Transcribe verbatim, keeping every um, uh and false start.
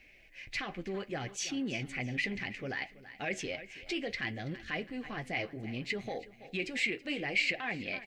差不多要七年才能生产出来，而且这个产能还规划在五年之后，也就是未来十二年